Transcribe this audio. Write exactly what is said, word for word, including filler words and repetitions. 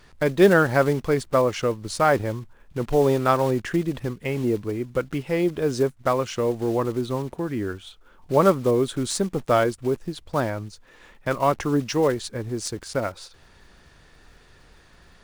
At dinner, having placed Balashëv beside him, Napoleon not only treated him amiably, but behaved as if Balashëv were one of his own courtiers, one of those who sympathized with his plans and ought to rejoice at his success.